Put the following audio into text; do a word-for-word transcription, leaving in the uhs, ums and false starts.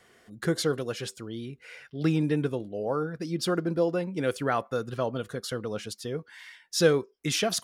Cook Serve Delicious three leaned into the lore that you'd sort of been building, you know, throughout the, the development of Cook Serve Delicious two. So is Chef's